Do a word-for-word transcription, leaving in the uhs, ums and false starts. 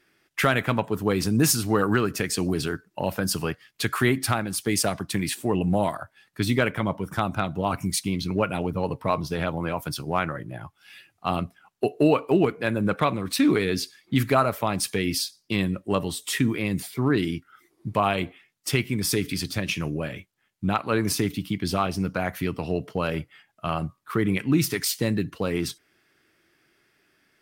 trying to come up with ways, and this is where it really takes a wizard offensively to create time and space opportunities for Lamar, because you got to come up with compound blocking schemes and whatnot with all the problems they have on the offensive line right now. Um, or, or, or and then the problem number two is you've got to find space in levels two and three by taking the safety's attention away, not letting the safety keep his eyes in the backfield the whole play, um, creating at least extended plays